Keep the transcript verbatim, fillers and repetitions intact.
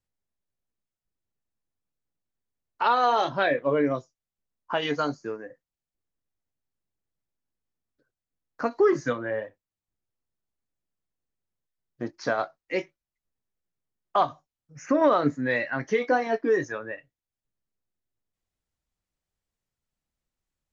ああ、はい、わかります。俳優さんですよね。かっこいいですよね。めっちゃ。え、あ、そうなんですね。あの、警官役ですよね。